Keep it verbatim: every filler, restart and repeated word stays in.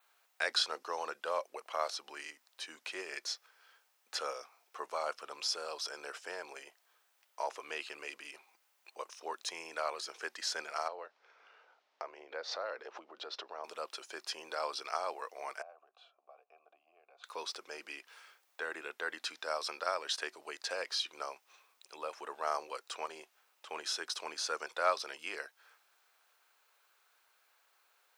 asking a grown adult with possibly two kids to provide for themselves and their family off of making maybe, what, fourteen dollars and fifty cents an hour. I mean, that's hard. If we were just to round it up to fifteen dollars an hour on average, by the end of the year, that's close to maybe thirty thousand to thirty-two thousand dollars. Take away tax, you know, you're left with around, what, twenty, twenty-six, twenty-seven thousand a year.